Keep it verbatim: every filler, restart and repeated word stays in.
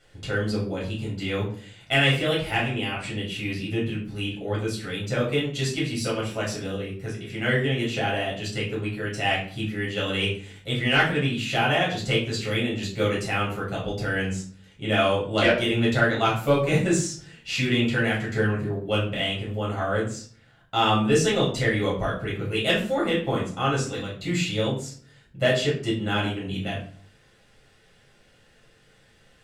in terms of what he can do. And I feel like having the option to choose either the deplete or the strain token just gives you so much flexibility. Because if you know you're going to get shot at, just take the weaker attack, keep your agility. If you're not going to be shot at, just take the strain and just go to town for a couple turns. You know, like yep. getting the target lock focus, shooting turn after turn with your one bank and one hearts. Um, this thing will tear you apart pretty quickly. And four hit points, honestly, like two shields. That ship did not even need that.